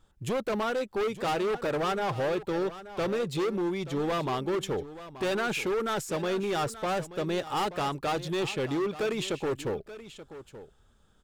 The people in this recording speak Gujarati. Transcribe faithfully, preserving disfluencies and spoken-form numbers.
જો તમારે કોઈ કાર્યો કરવાના હોય તો તમે જે મૂવી જોવા માંગો છો તેના શોના સમયની આસપાસ તમે આ કામકાજને શેડ્યૂલ કરી શકો છો.